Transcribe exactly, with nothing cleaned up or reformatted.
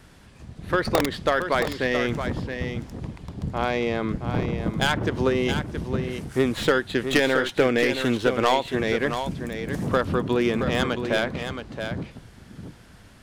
First, let me start, First, by, let me saying, start by saying I am I am actively actively in search of generous search donations of, generous of, an, donations alternator, of an alternator, preferably an preferably Amatec. An Amatec.